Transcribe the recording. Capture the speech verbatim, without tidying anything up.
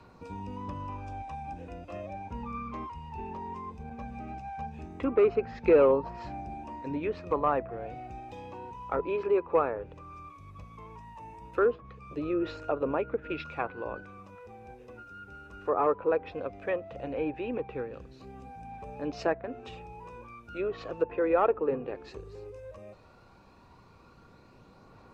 Two basic skills in the use of the library are easily acquired. First, the use of the microfiche catalog for our collection of print and A V materials, and second, use of the periodical indexes